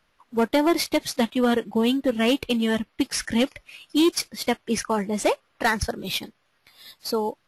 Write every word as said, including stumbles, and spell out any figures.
whatever steps that you are going to write in your Pix script, each step is called as a transformation. So